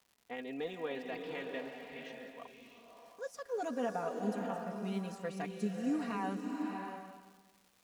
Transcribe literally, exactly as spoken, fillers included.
And in many ways, that can benefit the patient as well. Let's talk a little bit about Windsor Healthcare Communities for a sec. Do you have